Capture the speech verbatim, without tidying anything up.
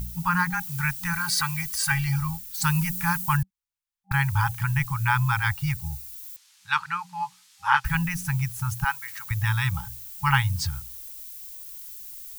परम्परागत नृत्य र सङ्गीत शैलीहरू सङ्गीतकार पण्डित नारायण भातखण्डेको नाममा राखिएको लखनऊको भातखण्डे सङ्गीत संस्थान विश्वविद्यालयमा पढाइन्छ।